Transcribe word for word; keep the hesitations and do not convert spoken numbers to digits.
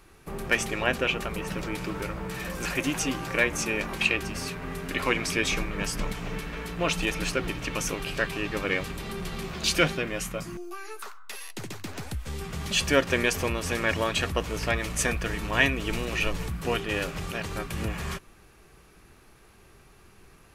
поснимать даже там, если вы ютубер. Заходите, играйте, общайтесь. Переходим к следующему месту. Можете, если что, перейти по ссылке, как я и говорил. Четвертое место. Четвертое место у нас занимает лаунчер под названием Century Mine. Ему уже более, наверное, ну,